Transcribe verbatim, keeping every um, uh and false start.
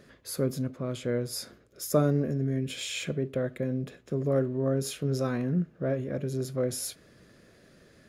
swords into plowshares. The sun and the moon shall be darkened. The Lord roars from Zion, right? He utters his voice.